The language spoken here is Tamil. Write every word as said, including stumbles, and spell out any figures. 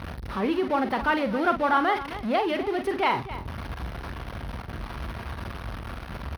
அழுகி போன தக்காளியை தூர போடாம ஏன் எடுத்து வச்சிருக்க?